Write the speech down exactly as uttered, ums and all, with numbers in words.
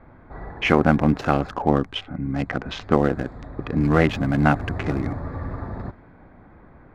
Show them Ponzal's corpse and make up a story that would enrage them enough to kill you.